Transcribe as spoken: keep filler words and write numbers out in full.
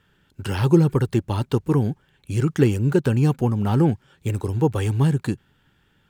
Dracula படத்தை பாத்தப்புறம் இருட்டுல எங்க தனியா போணும்னாலும் எனக்கு ரொம்ப பயமா இருக்கு.